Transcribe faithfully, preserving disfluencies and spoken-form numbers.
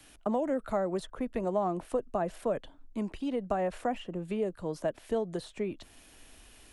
A motor car was creeping along foot by foot, impeded by a freshet of vehicles that filled the street.